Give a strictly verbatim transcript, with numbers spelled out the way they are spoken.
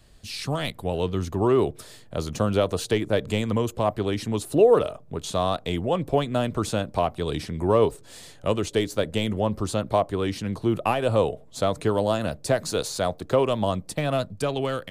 shrank while others grew. As it turns out, the state that gained the most population was Florida, which saw a one point nine percent population growth. Other states that gained one percent population include Idaho, South Carolina, Texas, South Dakota, Montana, Delaware,